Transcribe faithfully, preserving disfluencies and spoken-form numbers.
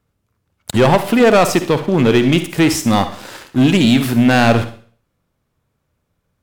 Jag har flera situationer i mitt kristna liv när